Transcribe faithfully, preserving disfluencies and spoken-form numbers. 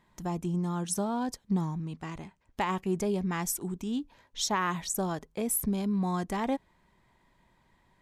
و دینارزاد نام میبره. به عقیده مسعودی شهرزاد اسم مادر